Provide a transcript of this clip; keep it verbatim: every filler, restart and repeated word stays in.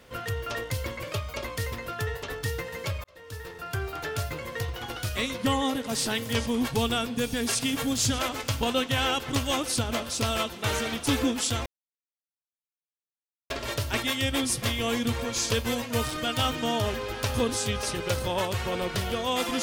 ای یار قشنگ بو بلنده پشکی پوشم، بالا گپ رو قاب شرق شرق نزنی تو گوشم. اگه یه روز بیای رو پشت بوم رخ بنمای، خورشید که بخواد بالا بیاد رو